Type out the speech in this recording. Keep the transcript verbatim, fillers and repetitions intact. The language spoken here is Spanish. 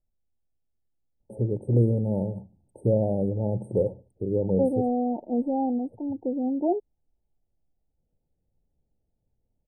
Sí, de Chile hay una ciudad llamada Chile, que vive muy cerca. Pero, o sea, no es como que sea un buen.